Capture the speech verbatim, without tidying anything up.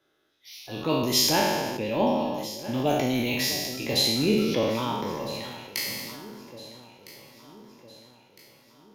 El cop d'estat, però, no va tenir èxit i Casimir tornà a Polònia.